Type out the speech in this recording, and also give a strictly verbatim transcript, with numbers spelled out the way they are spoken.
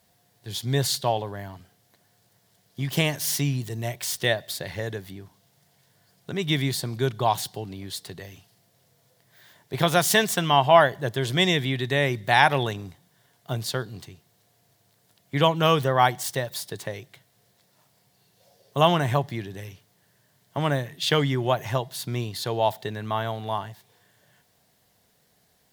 There's mist all around. You can't see the next steps ahead of you. Let me give you some good gospel news today. Because I sense in my heart that there's many of you today battling uncertainty. You don't know the right steps to take. Well, I want to help you today. I want to show you what helps me so often in my own life.